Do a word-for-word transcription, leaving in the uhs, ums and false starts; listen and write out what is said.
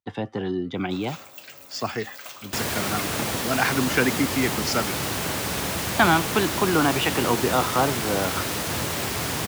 دفاتر الجمعيات. صحيح أتذكر نعم، وأنا أحد المشاركين فيها كنت سابقا. تمام، كل كلنا بشكل أو بآخر